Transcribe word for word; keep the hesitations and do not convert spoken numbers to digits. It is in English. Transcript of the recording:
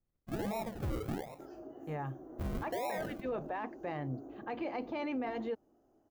Yeah. I can barely do a back bend. I can't, I can't imagine